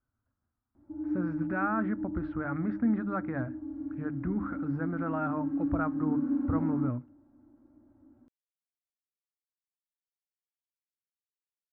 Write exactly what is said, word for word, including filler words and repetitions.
se zdá, že popisuje, a myslím, že to tak je, že duch zemřelého opravdu promluvil.